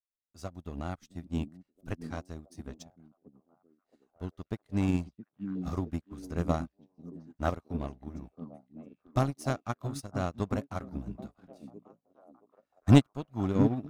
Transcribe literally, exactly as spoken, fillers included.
zabudol návštevník predchádzajúci večer. Bol to pekný, hrubý kus dreva, na vrchu mal guľu. Palica, akou sa dá dobre argumentovať. Hneď pod guľou